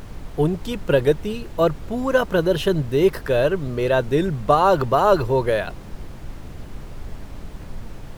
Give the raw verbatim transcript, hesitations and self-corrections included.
उनकी प्रगति और पूरा प्रदर्शन देखकर मेरा दिल बाग-बाग हो गया।